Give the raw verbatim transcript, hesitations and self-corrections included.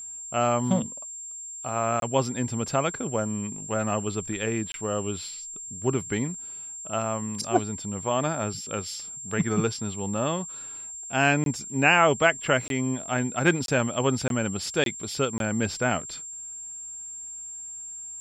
Um, hmm. uh, I wasn't into Metallica when when I was of the age where I was would have been. Um, I was into Nirvana, as as regular listeners will know. And now backtracking, I I didn't say I wouldn't say I made a mistake, but certainly I missed out.